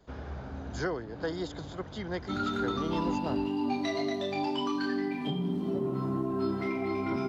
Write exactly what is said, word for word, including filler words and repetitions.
Джой, это и есть конструктивная критика, мне не нужна.